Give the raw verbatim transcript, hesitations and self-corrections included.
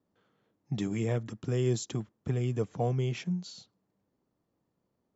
Do we have the players to play the formations?